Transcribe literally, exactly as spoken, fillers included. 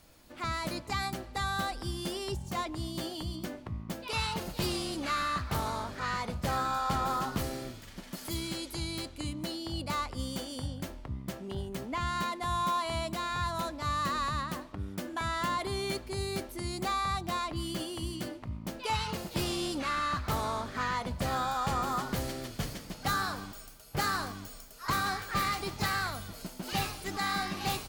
はるちゃんといっしょに元気なおはると続く未来、みんなの笑顔が丸くつながり、元気なおはるとゴーゴーおはるちゃんレッツゴーレッツ